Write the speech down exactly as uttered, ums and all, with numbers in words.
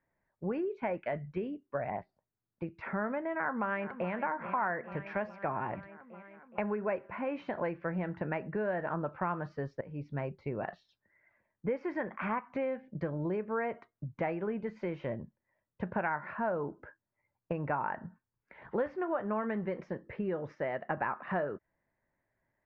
We take a deep breath, determine in our mind and our heart to trust God, and we wait patiently for Him to make good on the promises that He's made to us. This is an active, deliberate, daily decision to put our hope in God. Listen to what Norman Vincent Peale said about hope.